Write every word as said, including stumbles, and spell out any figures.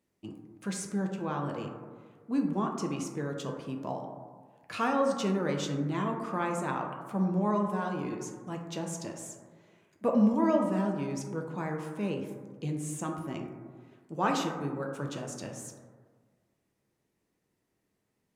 for spirituality. We want to be spiritual people. Kyle's generation now cries out for moral values like justice. But moral values require faith in something. Why should we work for justice?